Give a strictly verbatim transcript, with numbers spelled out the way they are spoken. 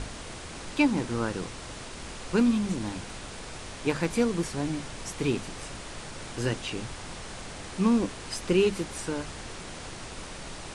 С кем я говорю? Вы меня не знаете. Я хотела бы с вами встретиться. Зачем? Ну, встретиться...